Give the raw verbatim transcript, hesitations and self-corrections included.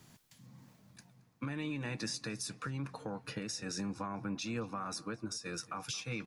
Many United States Supreme Court cases involving Jehovah's Witnesses are shaved.